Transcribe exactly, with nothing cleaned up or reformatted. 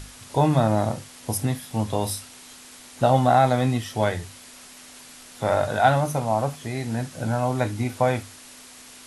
هم انا تصنيف متوسط. لا هم اعلى مني شويه. فانا مثلا ما اعرفش ايه ان انت ان انا اقول لك دي خمسة